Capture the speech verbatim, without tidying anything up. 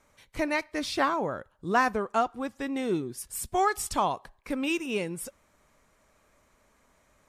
Connect the Shower, lather up with the news, sports talk, comedians,